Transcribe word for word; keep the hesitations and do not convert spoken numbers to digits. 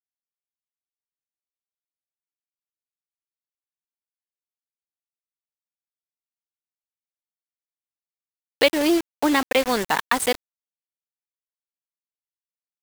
Pero una pregunta acerca